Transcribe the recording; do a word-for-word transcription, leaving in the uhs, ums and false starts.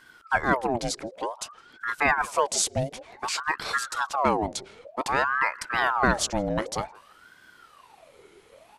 Your argument is complete. If they are free to speak, I shall not hesitate a moment, but I am not mere master in the matter.